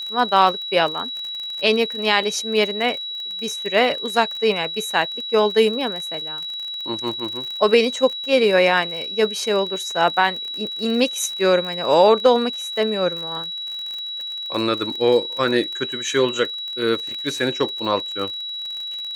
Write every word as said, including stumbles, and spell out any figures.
ama dağlık bir alan. En yakın yerleşim yerine bir süre uzaktayım yani bir saatlik yoldayım ya mesela. Hı hı hı. O beni çok geriyor yani ya bir şey olursa ben in- inmek istiyorum hani orada olmak istemiyorum o an. Anladım. O hani kötü bir şey olacak e, fikri seni çok bunaltıyor.